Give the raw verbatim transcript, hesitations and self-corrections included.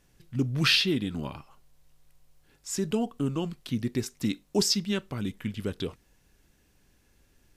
Le boucher des Noirs. C'est donc un homme qui est détesté aussi bien par les cultivateurs